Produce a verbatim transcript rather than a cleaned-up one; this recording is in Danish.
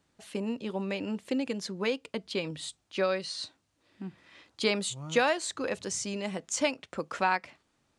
finde i romanen Finnegans Wake af James Joyce. Hmm. James What? Joyce skulle efter sigende have tænkt på Quark,